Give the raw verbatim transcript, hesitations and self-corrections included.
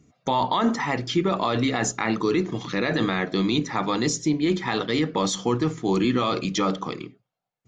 با آن ترکیب عالی از الگوریتم و خرد مردمی توانستیم یک حلقه بازخورد فوری را ایجاد کنیم.